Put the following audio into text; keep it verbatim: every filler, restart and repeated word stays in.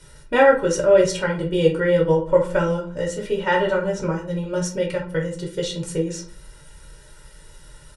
Maverick was always trying to be agreeable, poor fellow, as if he had it on his mind that he must make up for his deficiencies.